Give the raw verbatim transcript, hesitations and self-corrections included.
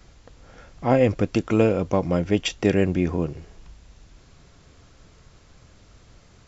I Am particular about My Vegetarian Bee Hoon